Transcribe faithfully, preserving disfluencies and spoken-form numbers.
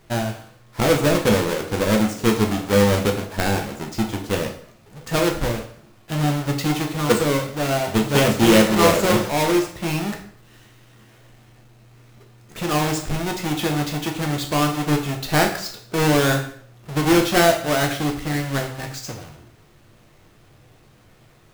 Uh, How is that going to work? Because all these kids will be going on different paths. The teacher can't teleport, and then the teacher can also the, they the can't be everywhere. Also always ping. Can always ping the teacher, and the teacher can respond either through text or video chat, or actually appearing right next to them.